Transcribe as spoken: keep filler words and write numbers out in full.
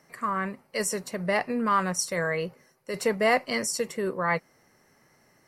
Bachkan is a Tibetan monastery. The Tibet Institute writes